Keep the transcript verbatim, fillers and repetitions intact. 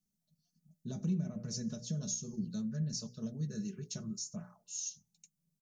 La prima rappresentazione assoluta avvenne sotto la guida di Richard Strauss.